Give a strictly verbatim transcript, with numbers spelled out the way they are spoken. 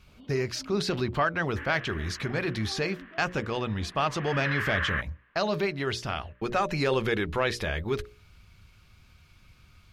They exclusively partner with factories committed to safe, ethical, and responsible manufacturing. Elevate your style without the elevated price tag with